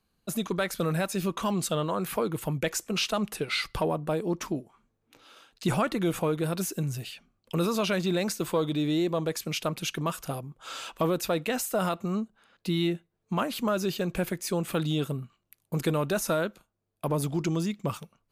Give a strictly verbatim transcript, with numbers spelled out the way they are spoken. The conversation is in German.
Das ist Nico Backspin und herzlich willkommen zu einer neuen Folge vom Backspin Stammtisch, powered by O zwei. Die heutige Folge hat es in sich. Und es ist wahrscheinlich die längste Folge, die wir je beim Backspin Stammtisch gemacht haben. Weil wir zwei Gäste hatten, die manchmal sich in Perfektion verlieren. Und genau deshalb aber so gute Musik machen.